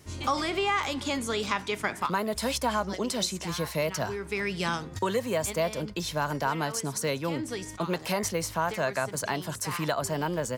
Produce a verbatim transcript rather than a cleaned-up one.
Olivia and Kinsley have different fathers. Meine Töchter haben unterschiedliche Väter. Olivias Dad und ich waren damals noch sehr jung. Und mit Kinsleys Vater gab es einfach zu viele Auseinandersetzungen.